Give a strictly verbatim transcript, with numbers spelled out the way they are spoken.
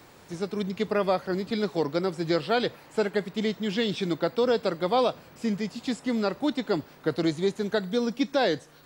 Сотрудники правоохранительных органов задержали сорокапятилетнюю женщину, которая торговала синтетическим наркотиком, который известен как белый китаец.